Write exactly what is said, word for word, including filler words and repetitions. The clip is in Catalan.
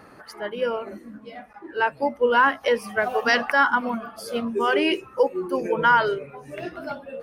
Exterior, la cúpula és recoberta amb un cimbori octogonal.